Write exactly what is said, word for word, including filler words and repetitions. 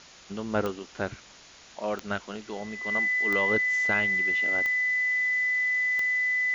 گندم مرا زودتر آرد نکنی دعا میکنم الاغت سنگ بشود.